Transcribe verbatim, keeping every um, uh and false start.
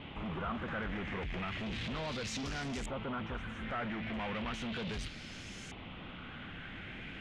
Figuran pe care vi-l propun acum. Noua versiune a înghețat în acest stadiu, cum au rămas încă des...